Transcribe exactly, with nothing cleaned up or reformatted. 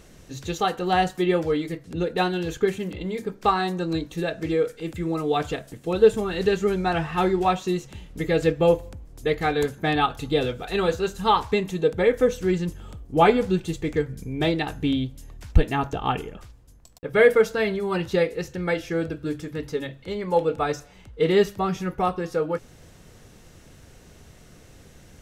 It's just like the last video where you could look down in the description and you could find the link to that video if you want to watch that before this one. It doesn't really matter how you watch these because they both, they kind of fan out together. But anyways, let's hop into the very first reason why your Bluetooth speaker may not be putting out the audio. The very first thing you want to check is to make sure the Bluetooth antenna in your mobile device, it is functioning properly. So what